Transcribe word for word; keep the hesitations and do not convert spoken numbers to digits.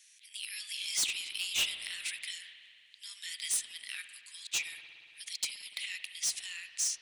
In the early history of Asia and Africa, nomadism and agriculture are the two antagonist facts.